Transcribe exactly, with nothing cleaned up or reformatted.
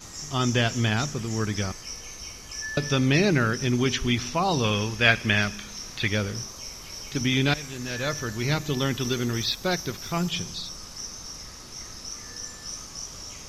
on that map of the Word of God, but the manner in which we follow that map together. To be united in that effort, we have to learn to live in respect of conscience.